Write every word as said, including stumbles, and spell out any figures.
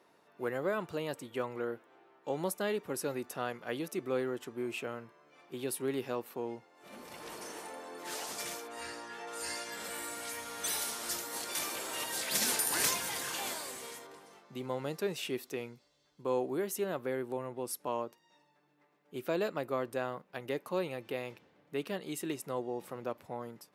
Whenever I'm playing as the jungler, almost ninety percent of the time I use the Bloody Retribution. It's just really helpful. The momentum is shifting, but we are still in a very vulnerable spot. If I let my guard down and get caught in a gank, they can easily snowball from that point.